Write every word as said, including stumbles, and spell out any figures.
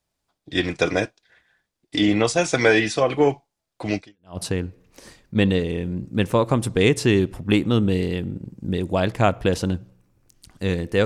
i el internet. Y no sé, se me hizo algo como que... En aftale. Men, øh, men for at komme tilbage til problemet med, med wildcard-pladserne, øh, det er